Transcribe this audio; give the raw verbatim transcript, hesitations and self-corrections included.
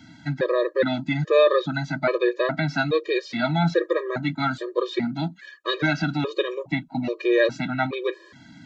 enterrar, pero tienes toda razón en esa parte. Estaba pensando que si vamos a ser pragmáticos al cien por ciento, antes de hacer todo tenemos que como que hacer una muy buena